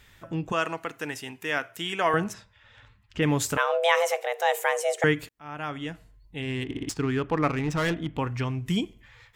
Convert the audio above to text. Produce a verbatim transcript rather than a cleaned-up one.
un cuaderno perteneciente a T. Lawrence que mostraba un viaje secreto de Francis Drake a Arabia, eh, instruido por la reina Isabel y por John Dee,